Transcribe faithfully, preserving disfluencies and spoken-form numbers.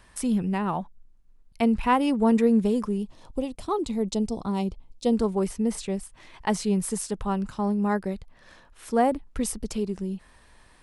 see him now. And Patty, wondering vaguely what had come to her gentle-eyed, gentle-voiced mistress, as she insisted upon calling Margaret, fled precipitately.